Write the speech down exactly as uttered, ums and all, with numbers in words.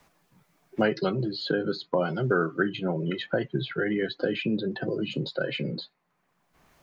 Maitland is serviced by a number of regional newspapers, radio stations and television stations.